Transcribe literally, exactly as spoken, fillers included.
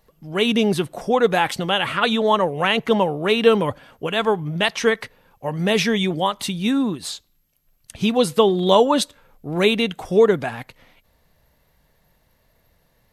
ratings of quarterbacks, no matter how you want to rank them or rate them or whatever metric or measure you want to use. He was the lowest rated quarterback